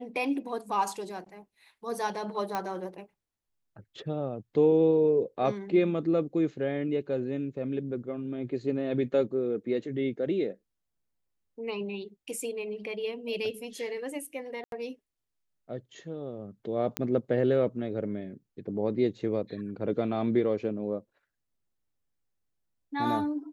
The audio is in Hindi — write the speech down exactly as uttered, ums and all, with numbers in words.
कंटेंट बहुत फास्ट हो जाता है, बहुत ज्यादा बहुत ज्यादा हो जाता है। अच्छा, तो आपके हम्म। मतलब कोई फ्रेंड या कजिन फैमिली बैकग्राउंड में किसी ने अभी तक पीएचडी करी है? नहीं नहीं, किसी ने नहीं करी है, मेरा ही फ्यूचर है बस इसके अंदर अभी। अच्छा, तो आप मतलब पहले हो अपने घर में, ये तो बहुत ही अच्छी बात है, घर का नाम भी रोशन हुआ, है ना? नाम